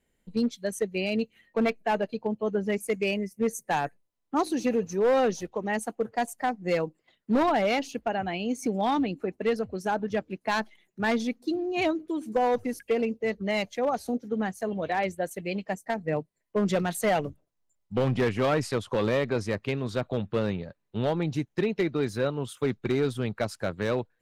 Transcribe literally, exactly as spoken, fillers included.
vinte da C B N, conectado aqui com todas as C B Ns do estado. Nosso giro de hoje começa por Cascavel. No oeste paranaense, um homem foi preso acusado de aplicar mais de quinhentos golpes pela internet. É o assunto do Marcelo Moraes, da C B N Cascavel. Bom dia, Marcelo. Bom dia, Joyce, seus colegas e a quem nos acompanha. Um homem de trinta e dois anos foi preso em Cascavel